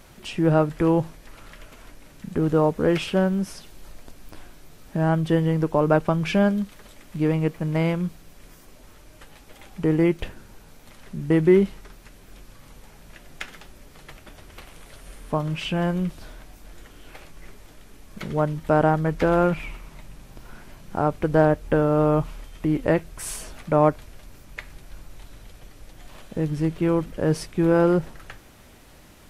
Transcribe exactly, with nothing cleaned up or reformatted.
you have to do the operations. Here I'm changing the callback function, giving it a name, delete db function, one parameter. After that uh, tx dot execute S Q L